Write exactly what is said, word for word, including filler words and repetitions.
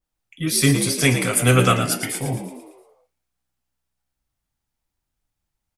You seem to think I've never done this before.